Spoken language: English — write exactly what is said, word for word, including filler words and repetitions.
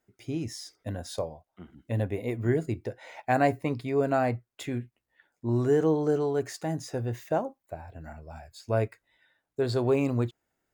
peace in a soul, mm-hmm. in a being. It really does. And I think you and I, to little, little extents, have felt that in our lives. Like there's a way in which